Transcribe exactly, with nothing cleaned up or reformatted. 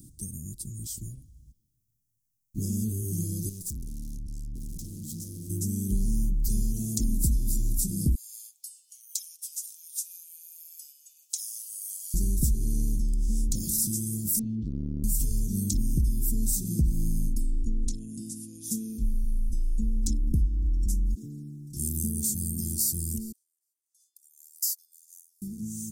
دارم تو میشمارم منو یادت میرم دارم تو خاطر وقتی افتم کرده منو فاصله این همه شبای سرد